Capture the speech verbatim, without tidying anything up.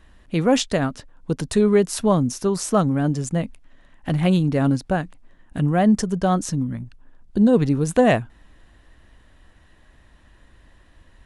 He rushed out, with the two red swans still slung round his neck and hanging down his back, and ran to the dancing ring, but nobody was there.